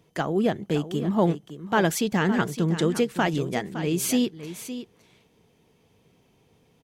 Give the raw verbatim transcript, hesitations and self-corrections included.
九人被檢控。巴勒斯坦行動組織發言人李斯